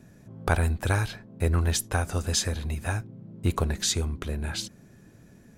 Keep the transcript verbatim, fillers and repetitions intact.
para entrar en un estado de serenidad y conexión plenas.